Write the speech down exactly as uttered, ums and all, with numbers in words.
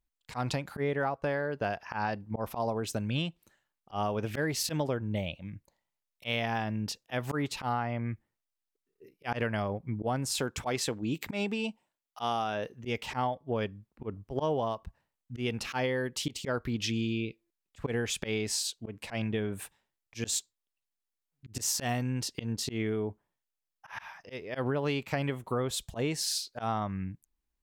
content creator out there that had more followers than me uh, with a very similar name. And every time, I don't know, once or twice a week, maybe, uh, the account would would blow up. The entire T T R P G Twitter space would kind of just descend into a really kind of gross place. Um,